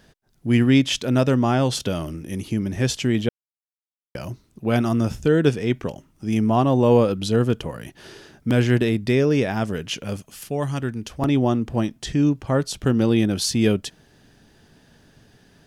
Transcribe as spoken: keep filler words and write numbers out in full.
We reached another milestone in human history just ago, when on the third of April, the Mauna Loa Observatory measured a daily average of four hundred twenty-one point two parts per million of C O two.